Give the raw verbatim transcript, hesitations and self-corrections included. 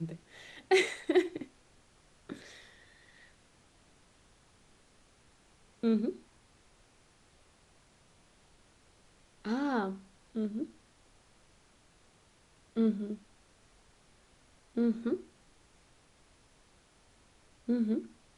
Ujú. Ah, ujú, ujú, ujú, ujú.